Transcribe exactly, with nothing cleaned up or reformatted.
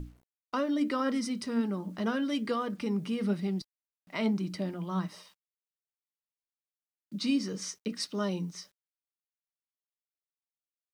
Only God is eternal, and only God can give of himself and eternal life. Jesus explains.